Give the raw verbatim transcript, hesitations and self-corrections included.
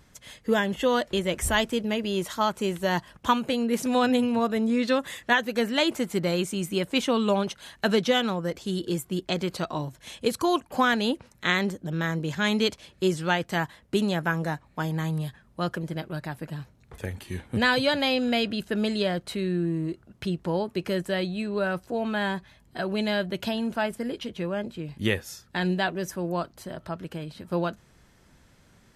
who I'm sure is excited. Maybe his heart is uh, pumping this morning more than usual. That's because later today sees the official launch of a journal that he is the editor of. It's called Kwani, and the man behind it is writer Binyavanga Wainaina. Welcome to Network Africa. Thank you. Now, your name may be familiar to people because uh, you were former uh, winner of the Caine Prize for Literature, weren't you? Yes. And that was for what uh, publication? For what?